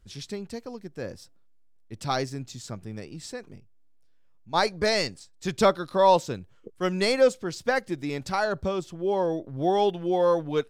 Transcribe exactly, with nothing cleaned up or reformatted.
Justine, take a look at this. It ties into something that you sent me. Mike Benz to Tucker Carlson. From NATO's perspective, the entire post-war world war would